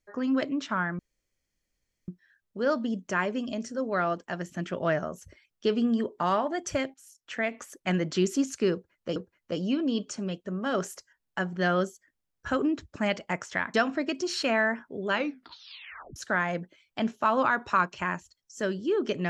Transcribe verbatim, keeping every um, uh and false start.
Sparkling Wit and Charm, we'll be diving into the world of essential oils, giving you all the tips, tricks, and the juicy scoop that, that you need to make the most of those potent plant extracts. Don't forget to share, like, subscribe, and follow our podcast so you get notified